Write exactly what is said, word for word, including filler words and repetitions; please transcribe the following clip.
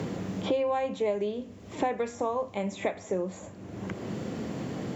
K Y Jelly, Fibrosol and Strepsils.